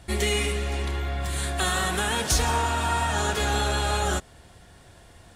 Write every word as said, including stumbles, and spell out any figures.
I'm a child.